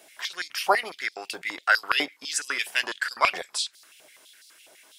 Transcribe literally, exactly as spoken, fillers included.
actually training people to be irate, easily offended curmudgeons.